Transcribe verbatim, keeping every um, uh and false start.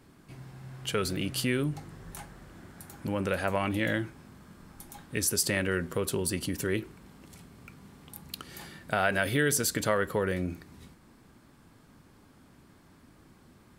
chose an E Q. The one that I have on here is the standard Pro Tools E Q three. Uh, now here is this guitar recording